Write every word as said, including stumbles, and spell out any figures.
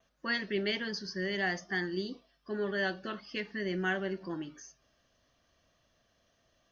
Fue el primero en suceder a Stan Lee como redactor jefe de Marvel Comics.